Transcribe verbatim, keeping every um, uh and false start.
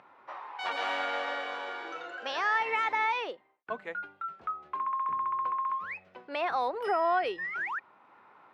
Mẹ ơi, ra đây. Ok. Mẹ ổn rồi.